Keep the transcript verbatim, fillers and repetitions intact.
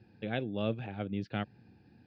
Like, I love having these conver